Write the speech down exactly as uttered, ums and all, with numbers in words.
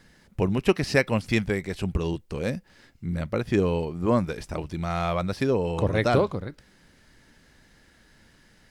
Por mucho que sea consciente de que es un producto, ¿eh? Me ha parecido... Bueno, esta última banda ha sido... Correcto, brutal. correcto.